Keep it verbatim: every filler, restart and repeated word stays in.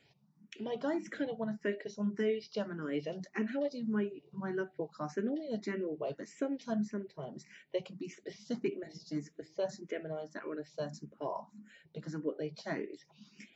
my guides kind of want to focus on those Geminis, and, and how I do my, my love forecast, and normally in a general way, but sometimes, sometimes there can be specific messages for certain Geminis that are on a certain path because of what they chose.